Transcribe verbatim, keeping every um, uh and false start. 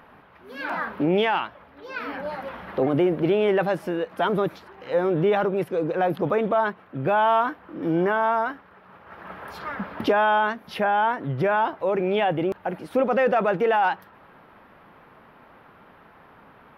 nya. Tunggu di di lafaz Samsung di huruf ini lagi cobain pa ga na cha cha ja और nya di. सुन पता है तो बल्कि ला